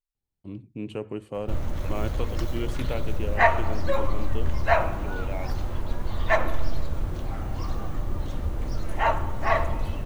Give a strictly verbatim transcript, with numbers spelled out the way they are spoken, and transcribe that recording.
Non non ce la puoi fare. Ma è stata l'università che ti ha appesantito tanto? Allora,